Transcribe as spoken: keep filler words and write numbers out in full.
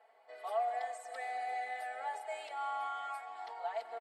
For as rare as they are, like a